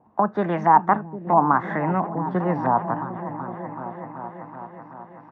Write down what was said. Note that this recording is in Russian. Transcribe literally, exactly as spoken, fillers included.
Утилизатор по машину утилизатор.